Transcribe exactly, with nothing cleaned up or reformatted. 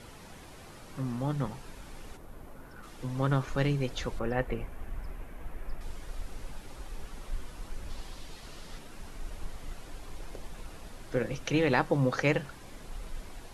Un mono. Un mono afuera y de chocolate. Pero escríbela, pues, mujer.